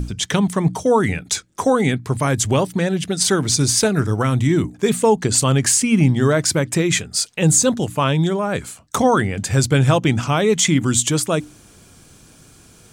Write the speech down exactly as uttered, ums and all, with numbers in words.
It's come from Corient. Corient provides wealth management services centered around you. They focus on exceeding your expectations and simplifying your life. Corient has been helping high achievers just like